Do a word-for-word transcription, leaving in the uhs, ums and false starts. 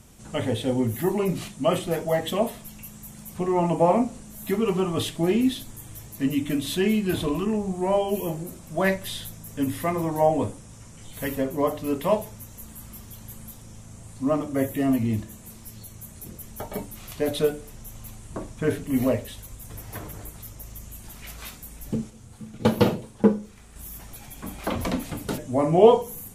Okay, so we're dribbling most of that wax off. Put it on the bottom, give it a bit of a squeeze, and you can see there's a little roll of wax in front of the roller. Take that right to the top, run it back down again. That's it, perfectly waxed. One more.